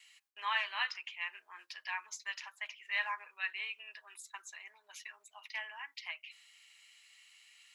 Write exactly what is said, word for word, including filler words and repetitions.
neue Leute kennen und da mussten wir tatsächlich sehr lange überlegen, uns dran zu erinnern, dass wir uns auf der LearnTech